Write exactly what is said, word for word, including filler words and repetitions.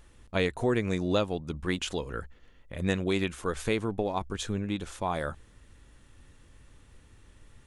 I accordingly leveled the breech loader, and then waited for a favorable opportunity to fire.